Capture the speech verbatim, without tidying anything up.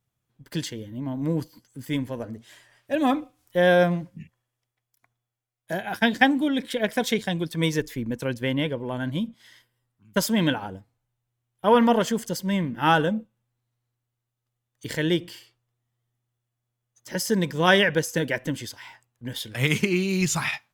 بكل شيء يعني مو ثيم مفضل عندي. المهم خلينا خلينا نقول لك اكثر شيء خلينا نقول تميزت في مترويدفانيا قبل لا ننهي. تصميم العالم، اول مره اشوف تصميم عالم يخليك تحس انك ضايع بس قاعد تمشي صح بنفس الوقت. اي صح